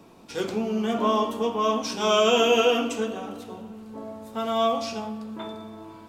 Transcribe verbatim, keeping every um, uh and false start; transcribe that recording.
چگونه با تو باشم که در تو فناشم